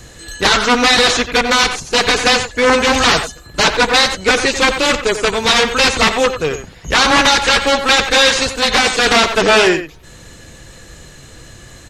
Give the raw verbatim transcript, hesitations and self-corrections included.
I-am jumere și cârnați să găsesc pe unde umlați. Dacă vreți, găsiți o turtă să vă mai umpleți la burtă. Ia mânați acum plăcăi și strigați odată, hăi!